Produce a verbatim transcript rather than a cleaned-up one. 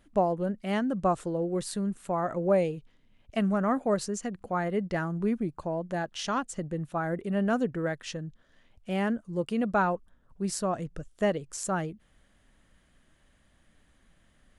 Baldwin and the buffalo were soon far away, and when our horses had quieted down we recalled that shots had been fired in another direction, and, looking about, we saw a pathetic sight.